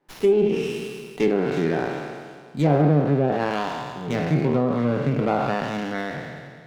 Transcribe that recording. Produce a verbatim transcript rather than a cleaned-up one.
See, they don't do that. Yeah, we don't do that. Yeah, people don't really think about that anymore.